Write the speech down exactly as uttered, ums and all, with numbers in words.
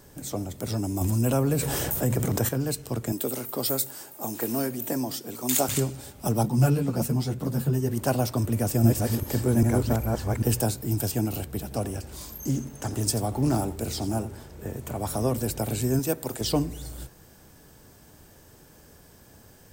Son las personas más vulnerables, hay que protegerles porque, entre otras cosas, aunque no evitemos el contagio, al vacunarles lo que hacemos es protegerles y evitar las complicaciones que pueden causar estas infecciones respiratorias. Y también se vacuna al personal eh, trabajador de estas residencias porque son